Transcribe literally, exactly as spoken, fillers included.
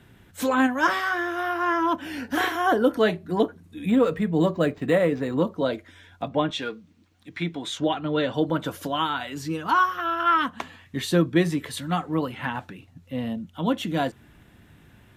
flying around. Ah, it looked like, look, you know what people look like today? Is they look like a bunch of people swatting away a whole bunch of flies. You know, ah, you're so busy because they're not really happy. And I want you guys